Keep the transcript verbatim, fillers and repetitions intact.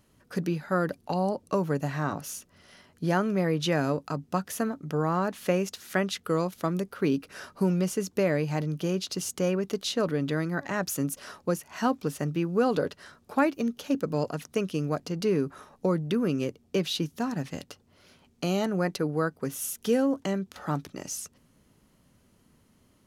could be heard all over the house. Young Mary Jo, a buxom, broad-faced French girl from the Creek, whom Missus Barry had engaged to stay with the children during her absence, was helpless and bewildered, quite incapable of thinking what to do, or doing it if she thought of it. Anne went to work with skill and promptness.